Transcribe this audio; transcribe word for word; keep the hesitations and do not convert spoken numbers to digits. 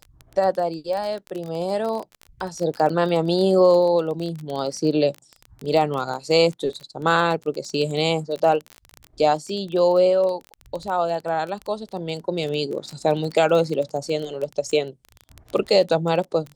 trataría de primero acercarme a mi amigo, lo mismo, a decirle, mira, no hagas esto, esto está mal, porque sigues en esto, tal. Ya si yo veo, o sea, de aclarar las cosas también con mi amigo, o sea, estar muy claro de si lo está haciendo o no lo está haciendo. Porque de todas maneras, pues,